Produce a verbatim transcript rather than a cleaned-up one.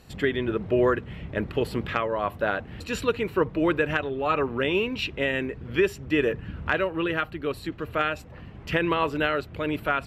straight into the board and pull some power off that. Just looking for a board that had a lot of range, and this did it. I don't really have to go super fast. ten miles an hour is plenty fast